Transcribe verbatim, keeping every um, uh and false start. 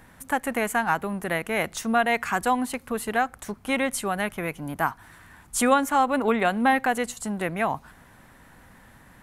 스타트 대상 아동들에게 주말에 가정식 도시락 두 끼를 지원할 계획입니다. 지원 사업은 올 연말까지 추진되며